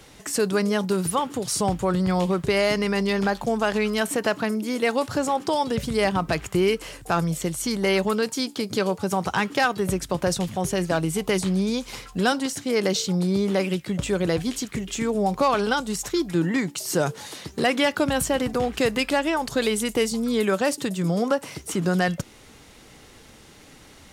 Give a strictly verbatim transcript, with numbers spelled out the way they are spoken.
Taxe douanière de vingt pour cent pour l'Union européenne. Emmanuel Macron va réunir cet après-midi les représentants des filières impactées. Parmi celles-ci, l'aéronautique qui représente un quart des exportations françaises vers les États-Unis, l'industrie et la chimie, l'agriculture et la viticulture ou encore l'industrie de luxe. La guerre commerciale est donc déclarée entre les États-Unis et le reste du monde. Si Donald